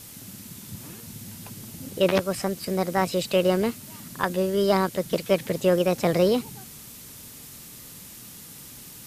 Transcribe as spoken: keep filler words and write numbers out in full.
ये देखो संत सुंदरदास स्टेडियम है, अभी भी यहाँ पे क्रिकेट प्रतियोगिता चल रही है।